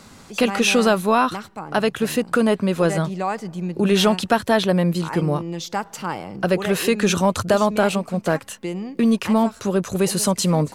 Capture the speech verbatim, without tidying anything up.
quelque chose à voir avec le fait de connaître mes voisins, ou les gens qui partagent la même ville que moi, avec le fait que je rentre davantage en contact, uniquement pour éprouver ce sentiment de